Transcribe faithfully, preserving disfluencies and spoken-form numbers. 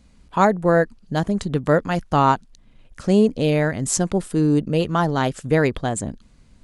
Hard work, nothing to divert my thought, clean air, and simple food made my life very pleasant.